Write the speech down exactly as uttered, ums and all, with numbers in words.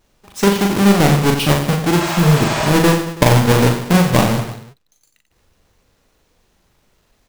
hauptsächlich in der Landwirtschaft und Produktion Getreide, Baumwolle und Wein.